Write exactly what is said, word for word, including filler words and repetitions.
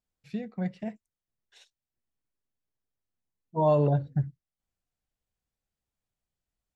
Fia, como é que é? Bola.